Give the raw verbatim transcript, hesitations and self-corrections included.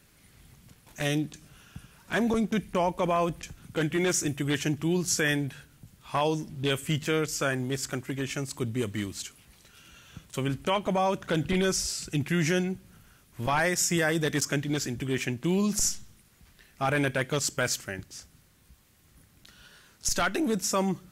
And I'm going to talk about continuous integration tools and how their features and misconfigurations could be abused. So we'll talk about continuous intrusion, why C I, that is continuous integration tools, are an attacker's best friends. Starting with some